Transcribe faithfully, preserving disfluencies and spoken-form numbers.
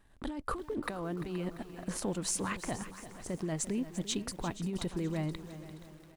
But I couldn't go and be a, a sort of slacker, said Leslie, her cheeks quite beautifully red.